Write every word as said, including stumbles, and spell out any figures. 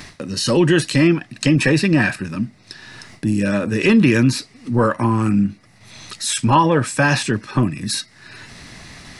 The soldiers came came chasing after them. The uh, the Indians were on smaller, faster ponies,